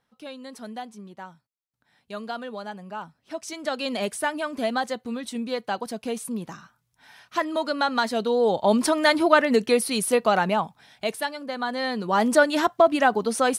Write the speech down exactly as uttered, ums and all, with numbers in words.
적혀있는 전단지입니다. 영감을 원하는가? 혁신적인 액상형 대마 제품을 준비했다고 적혀 있습니다. 한 모금만 마셔도 엄청난 효과를 느낄 수 있을 거라며 액상형 대마는 완전히 합법이라고도 써 있습니다.